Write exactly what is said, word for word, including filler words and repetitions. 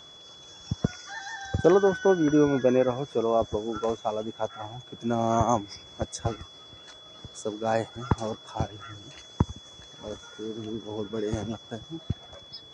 चलो दोस्तों वीडियो में बने रहो। चलो आप लोगों को गौशाला दिखाता हूँ, कितना अच्छा सब गाय हैं और खा रही हैं और पेड़ भी बहुत बड़े हैं लगता है।